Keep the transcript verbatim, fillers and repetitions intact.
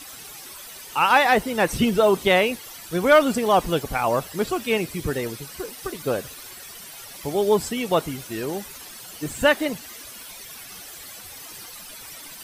I, I think that seems okay. I mean, we are losing a lot of political power. We're still gaining two per day, which is pre pretty good. But we'll, we'll see what these do. The second...